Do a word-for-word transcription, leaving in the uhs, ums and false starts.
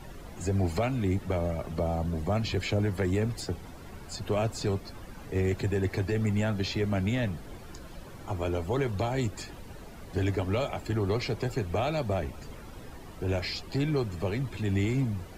זה מובן לי במובן שאפשר לביים קצת סיטואציות אה, כדי לקדם עניין ושיהיה מעניין, אבל לבוא לבית וגם לא, אפילו לא לשתף את בעל הבית ולהשתיל לו דברים פליליים